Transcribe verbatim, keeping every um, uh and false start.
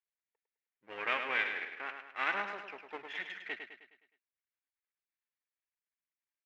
뭐라고 해야 될까? 알아서 조금 해줄게.